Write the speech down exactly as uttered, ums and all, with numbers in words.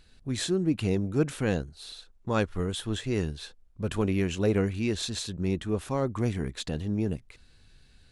We soon became good friends. My purse was his, but twenty years later he assisted me to a far greater extent in Munich.